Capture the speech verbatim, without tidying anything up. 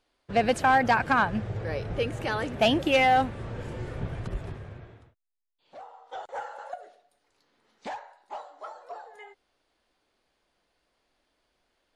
Vivitar dot com. Great. Thanks, Kelly. Thank you.